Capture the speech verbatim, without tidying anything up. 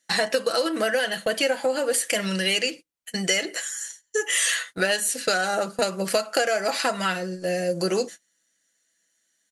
هتبقى أول مرّة، أنا أخواتي راحوها بس كانوا من غيري أندال بس ف فبافكّر أروحها مع الجروب.